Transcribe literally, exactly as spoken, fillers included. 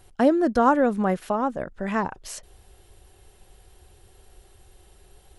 I am the daughter of my father, perhaps.